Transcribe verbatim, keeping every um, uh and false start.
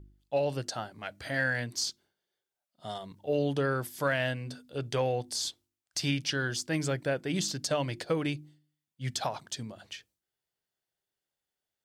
all the time. My parents, um, older friend, adults, teachers, things like that. They used to tell me, Cody, you talk too much.